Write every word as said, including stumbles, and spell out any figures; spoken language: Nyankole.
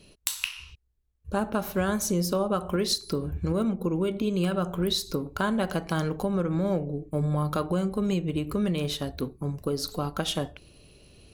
Papa Francis ow'abakristo niwe mukuru w'ediini y'abakristo kandi akatandika omurimo ogu omu mwaka gw'enkumi ibiri ikumi n'eshatu omu kwezi kwa kashatu.